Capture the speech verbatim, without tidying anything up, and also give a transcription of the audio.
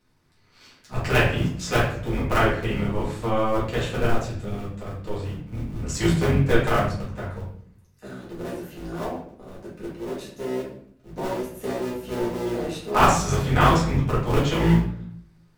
атлети, след като направиха име в uh, Кеш Федерацията, този насилствен театрален спектакъл? Добре, за финал да препоръчате бой, сцени, филми, нещо? Аз за финал искам да препоръчам